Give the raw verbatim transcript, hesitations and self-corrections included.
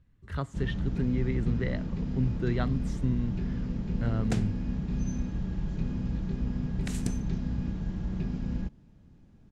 krass zerstritten gewesen wäre und die ganzen ähm,